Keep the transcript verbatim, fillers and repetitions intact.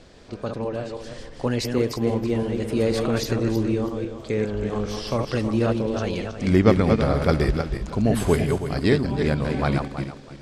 veinticuatro horas con este, como bien decíais, con este diluvio que nos sorprendió a todos ayer. Le iba a preguntar, alcalde, ¿cómo fue ayer, un día normal?